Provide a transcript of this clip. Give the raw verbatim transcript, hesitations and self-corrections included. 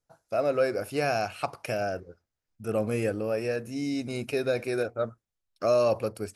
فاهمة اللي هو يبقى فيها حبكة درامية، اللي هو يا ديني كده كده، فاهم؟ اه بلوت تويست.